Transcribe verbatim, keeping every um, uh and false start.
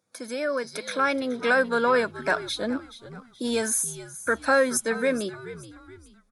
To deal with declining global oil production, he has proposed the Rimi.